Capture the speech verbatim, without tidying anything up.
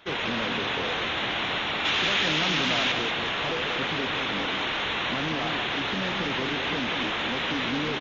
今日決めない状況。千葉県南部の晴れ、時々雨。波は いちメートルごじゅっセンチ、後にメートル